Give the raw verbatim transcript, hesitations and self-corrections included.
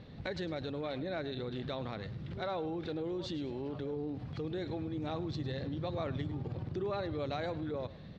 အဲ့ချိန်မှာကျွန်တော်ကမျက်နှာကျရော်ကြီးတောင်းထားတယ်အဲ့ဒါကိုကျွန်တော်တို့ရှိကိုဒီသုံးတဲ့ကုမ္ပဏီ၅ခုရှိတယ်အမီပေါက်ကတော့၄ခုပေါ့သူတို့ကနေပြီးတော့လာရောက်ပြီးတော့